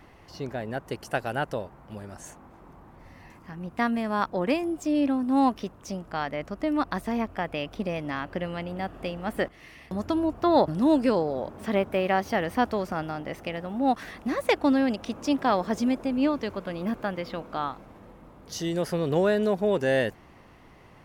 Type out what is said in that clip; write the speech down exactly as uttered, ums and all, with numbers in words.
進化になってきたかなと思います。見た目はオレンジ色のキッチンカーでとても鮮やかで綺麗な車になっています。もともと農業をされていらっしゃる佐藤さんなんですけれども、なぜこのようにキッチンカーを始めてみようということになったんでしょうか。うちのその農園の方で